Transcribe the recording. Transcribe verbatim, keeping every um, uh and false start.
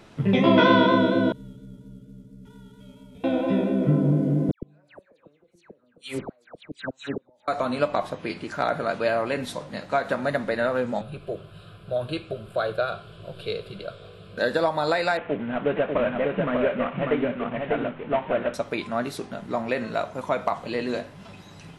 ตอนนี้เราปรับสปีดที่ค่าเท่าไหร่เวลาเราเล่นสดเนี่ยก็จะไม่จำเป็นต้องไปมองที่ปุ่มมองที่ปุ่มไฟก็โอเคทีเดียวเดี๋ยวจะลองมาไล่ไล่ปุ่มนะครับโดยจะเปิดโดยจะมาเยอะหน่อยให้ได้เยอะหน่อยให้ได้ลองเปิดแบบสปีดน้อยที่สุดนะลองเล่นแล้วค่อยๆปรับไปเรื่อย